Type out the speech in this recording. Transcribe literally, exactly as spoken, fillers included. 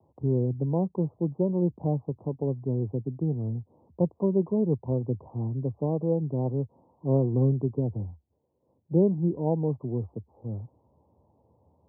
Here, the Marquis will generally pass a couple of days at the deanery, but for the greater part of the time the father and daughter are alone together. Then he almost worships her.